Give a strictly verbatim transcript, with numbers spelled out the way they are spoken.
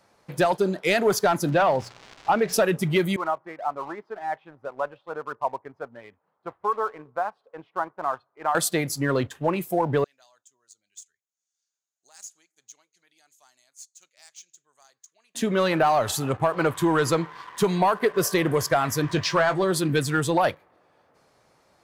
Delton, and Wisconsin Dells, I'm excited to give you an update on the recent actions that legislative Republicans have made to further invest and strengthen our, in our state's nearly twenty-four billion dollars tourism industry. Last week, the Joint Committee on Finance took action to provide twenty-two million dollars to the Department of Tourism to market the state of Wisconsin to travelers and visitors alike.